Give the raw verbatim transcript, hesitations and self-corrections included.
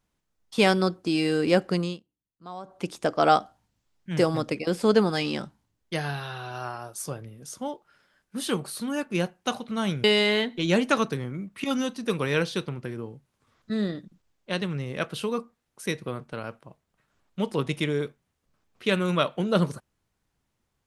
ピアノっていう役に回ってきたからってうんうん。思ったけど、そうでもないんや。いやー、そうやね。そう、むしろ僕その役やったことないん。いえー、や、やりたかったね。ピアノやってたんからやらしようと思ったけど。うん。いや、でもね、やっぱ小学生とかだったら、やっぱ、もっとできるピアノ上手い女の子